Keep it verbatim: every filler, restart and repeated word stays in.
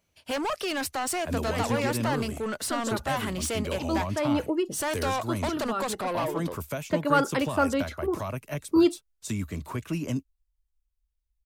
Hei, mua kiinnostaa se, että tota, voi jostain niin kuin saanut päähäni sen, että sä et ole ottanut koskaan laulut. Так Иван Александрович Хрум не